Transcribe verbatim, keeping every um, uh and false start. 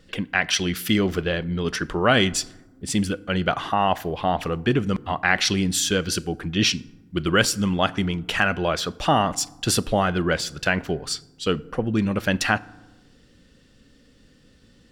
can actually field for their military parades, it seems that only about half or half and a bit of them are actually in serviceable condition, with the rest of them likely being cannibalized for parts to supply the rest of the tank force. So probably not a fantastic